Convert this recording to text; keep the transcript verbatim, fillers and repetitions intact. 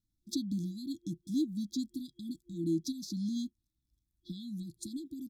Delivery इतली विचित्र आनी अडेची आशिल्ली. हांव वचना परत